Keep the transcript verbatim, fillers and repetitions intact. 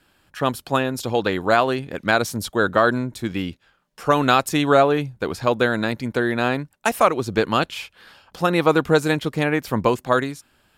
Trump's plans to hold a rally at Madison Square Garden to the pro-Nazi rally that was held there in nineteen thirty-nine, I thought it was a bit much. Plenty of other presidential candidates from both parties